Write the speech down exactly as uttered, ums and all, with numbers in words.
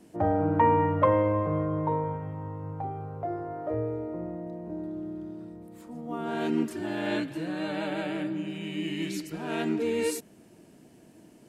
Fuente de mis bendis